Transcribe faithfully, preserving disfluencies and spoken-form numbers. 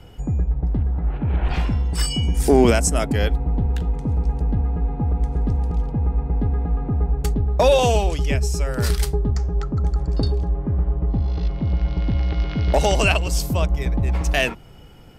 Ooh, that's not good. Oh, yes, sir. Oh, that was fucking intense.